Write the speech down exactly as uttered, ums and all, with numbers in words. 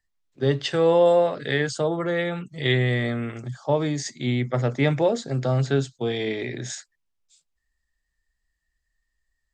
De hecho, es sobre em, hobbies y pasatiempos, entonces, pues